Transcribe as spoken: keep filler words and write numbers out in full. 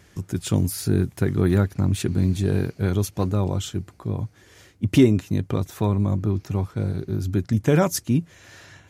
dotyczący tego, jak nam się będzie rozpadała szybko i pięknie Platforma, był trochę zbyt literacki.